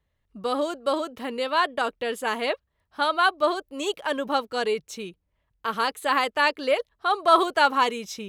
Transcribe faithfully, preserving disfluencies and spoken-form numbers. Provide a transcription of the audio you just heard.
बहुत बहुत धन्यवाद डॉक्टर साहेब! हम आब बहुत नीक अनुभव करैत छी। अहाँक सहायताक लेल हम बहुत आभारी छी।